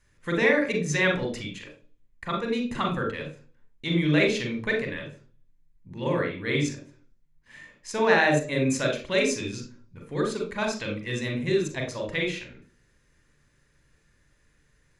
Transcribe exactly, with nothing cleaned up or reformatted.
For their example teacheth, company comforteth, emulation quickeneth, glory raiseth. So as in such places the force of custom is in his exaltation.